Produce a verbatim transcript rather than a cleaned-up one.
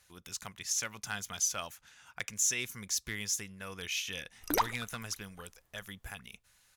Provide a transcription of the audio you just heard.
with this company several times myself. I can say from experience they know their shit. Working with them has been worth every penny.